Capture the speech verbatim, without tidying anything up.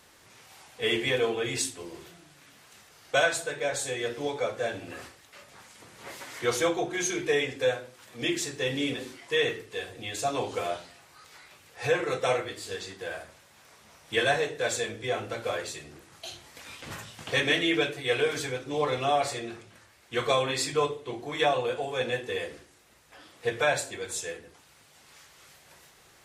Ei vielä ole istunut. Päästäkää se ja tuokaa tänne. Jos joku kysyy teiltä, miksi te niin teette, niin sanokaa, Herra tarvitsee sitä, ja lähettää sen pian takaisin. He menivät ja löysivät nuoren aasin, joka oli sidottu kujalle oven eteen. He päästivät sen.